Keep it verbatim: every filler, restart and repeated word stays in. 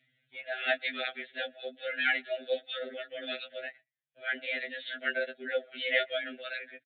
இந்த ஆர்டிஓ ஆபீஸ்ல போக்குவரத்து நாளைக்கு போக்குவரத்து ரோல் போடுவாங்க போல. வண்டியை ரெஜிஸ்டர் பண்றதுக்குள்ள உயிரே போயிடும் போல இருக்கு.